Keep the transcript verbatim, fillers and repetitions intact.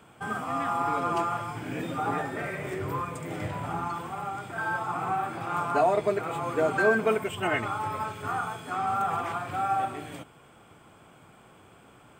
Devarapalli Krishna Devunipalli Krishnaveni